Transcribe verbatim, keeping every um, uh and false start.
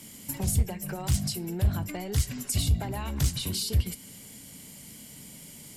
On s'est d'accord, tu me rappelles. Si je suis pas là, je suis chez Christine.